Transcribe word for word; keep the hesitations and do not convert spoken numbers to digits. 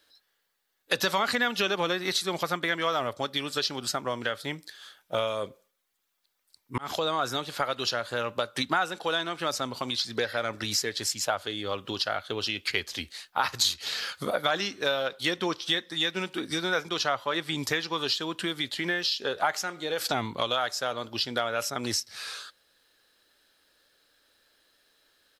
اتفاقا خیلی هم جالب، حالا یه چیزی رو می‌خواستم بگم یادم رفت. ما دیروز داشتیم با دوستم راه می‌رفتیم، من خودم از اینام که فقط دوچرخه، بعد من از این کلا اینام که مثلا بخوام یه چیزی بخرم ریسرچ سی صفحه‌ای حالا دوچرخه باشه یا کتری عجی، ولی یه دو یه دونه یه دونه از این دوچرخه‌های وینتج گذاشته بود توی ویترینش، عکسم گرفتم، حالا عکس الان گوشیم دم دستم نیست.